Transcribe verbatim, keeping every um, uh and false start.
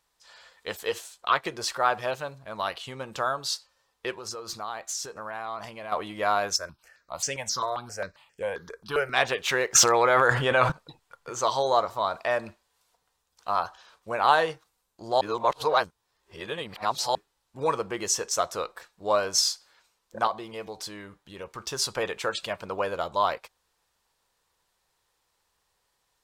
If if I could describe heaven in like human terms, it was those nights sitting around, hanging out with you guys, and uh, singing songs and uh, doing magic tricks or whatever. You know, it was a whole lot of fun. And uh, when I lost, he didn't even come. One of the biggest hits I took was not being able to, you know, participate at church camp in the way that I'd like.